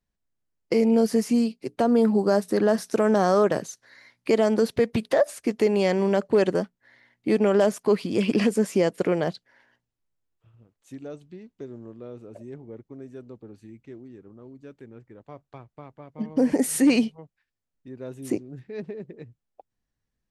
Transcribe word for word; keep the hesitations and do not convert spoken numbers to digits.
Eh, no sé si también jugaste las tronadoras, que eran dos pepitas que tenían una cuerda y uno las cogía y las hacía tronar. Ajá. Sí las vi, pero no las, así de jugar con ellas, no, pero sí que, uy, era una bulla tenaz que era pa, pa, pa, pa, pa, pa, pa, pa, pa, pa, Sí, pa, y era así. sí.